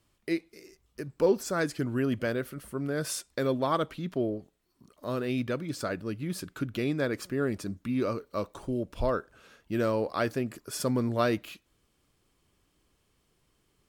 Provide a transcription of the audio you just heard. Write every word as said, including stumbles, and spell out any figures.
it, it, both sides can really benefit from this. And a lot of people on A E W side, like you said, could gain that experience and be a, a cool part. You know, I think someone like